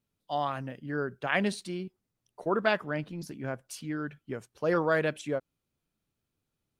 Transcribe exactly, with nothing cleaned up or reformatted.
on your dynasty quarterback rankings that you have tiered. You have player write-ups. You have